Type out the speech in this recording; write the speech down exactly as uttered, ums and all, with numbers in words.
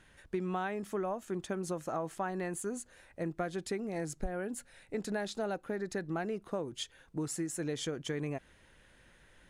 be mindful of in terms of our finances and budgeting as parents. International accredited money coach Busi Selesho joining us.